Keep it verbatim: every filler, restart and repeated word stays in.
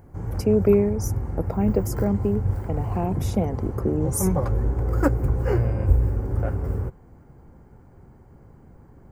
Two beers, a pint of scrumpy, and a half shandy, please.